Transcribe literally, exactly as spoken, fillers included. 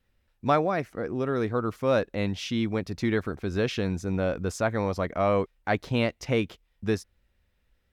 My wife literally hurt her foot and she went to two different physicians, and the, the second one was like, oh, I can't take this